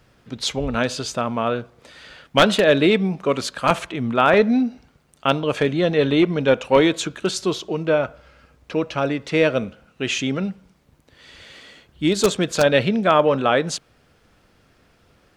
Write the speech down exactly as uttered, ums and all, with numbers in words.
bezwungen heißt es da mal. Manche erleben Gottes Kraft im Leiden, andere verlieren ihr Leben in der Treue zu Christus unter totalitären Regimen. Jesus mit seiner Hingabe und Leidens